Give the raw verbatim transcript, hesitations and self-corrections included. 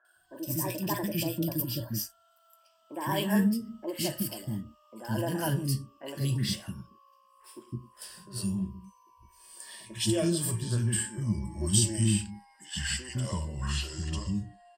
und diese Seite gerne geschenkt auf Nikolaus. In der einen Hand eine Schöpfquelle, in der anderen Hand ein Regenschirm. So. Ich stehe also vor dieser Tür und muss mich, wie sie später herausstellte,